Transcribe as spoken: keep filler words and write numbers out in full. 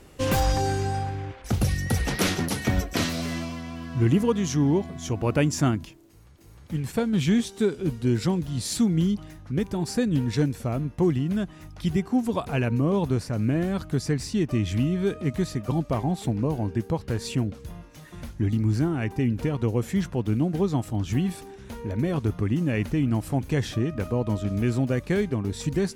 Le livre du jour sur Bretagne cinq. Une femme juste de Jean-Guy Soumy met en scène une jeune femme, Pauline, qui découvre à la mort de sa mère que celle-ci était juive et que ses grands-parents sont morts en déportation. Le Limousin a été une terre de refuge pour de nombreux enfants juifs. La mère de Pauline a été une enfant cachée, d'abord dans une maison d'accueil dans le sud-est